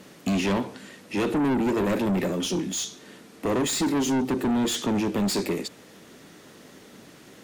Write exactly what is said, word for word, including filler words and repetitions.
I jo, jo també hauria d'haver-la mirada als ulls. Però si resulta que no és com jo pense que és?